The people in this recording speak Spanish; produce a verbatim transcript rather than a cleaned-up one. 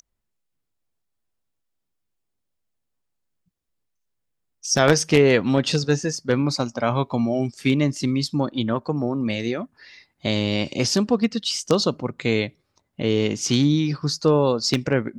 Sabes que muchas veces vemos al trabajo como un fin en sí mismo y no como un medio. Eh, es un poquito chistoso porque eh, sí, justo siempre